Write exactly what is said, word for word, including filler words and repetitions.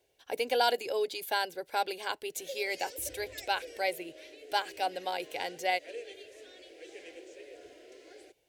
I think a lot of the O G fans were probably happy to hear that stripped back Bressie back on the mic. And uh,